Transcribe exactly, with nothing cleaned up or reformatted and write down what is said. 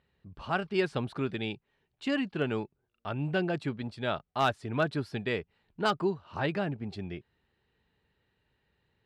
భారతీయ సంస్కృతిని, చరిత్రను అందంగా చూపించిన ఆ సినిమా చూస్తుంటే నాకు హాయిగా అనిపించింది.